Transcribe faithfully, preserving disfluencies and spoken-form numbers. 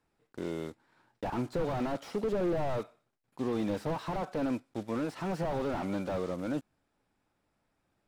그 양적 완화 출구 전략으로 인해서 하락되는 부분을 상쇄하고도 남는다 그러면은